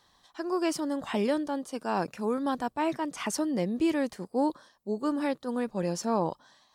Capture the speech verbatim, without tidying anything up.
한국에서는 관련 단체가 겨울마다 빨간 자선 냄비를 두고 모금 활동을 벌여서